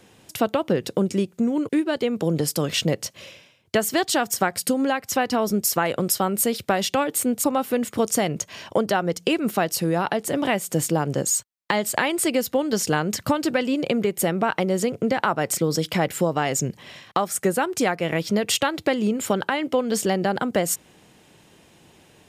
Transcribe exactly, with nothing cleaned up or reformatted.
verdoppelt und liegt nun über dem Bundesdurchschnitt. Das Wirtschaftswachstum lag zweitausendzweiundzwanzig bei stolzen null Komma fünf Prozent und damit ebenfalls höher als im Rest des Landes. Als einziges Bundesland konnte Berlin im Dezember eine sinkende Arbeitslosigkeit vorweisen. Aufs Gesamtjahr gerechnet stand Berlin von allen Bundesländern am besten.